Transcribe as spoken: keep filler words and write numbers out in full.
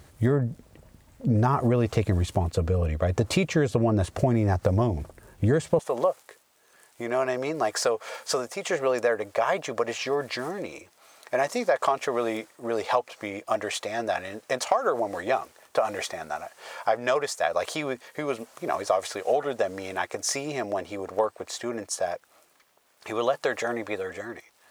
you're not really taking responsibility, right? The teacher is the one that's pointing at the moon. You're supposed to look. You know what I mean? Like, so, so the teacher's really there to guide you, but it's your journey. And I think that Contra really, really helped me understand that. And it's harder when we're young to understand that. I, I've noticed that. Like, he, he was, you know, he's obviously older than me, and I can see him when he would work with students that he would let their journey be their journey.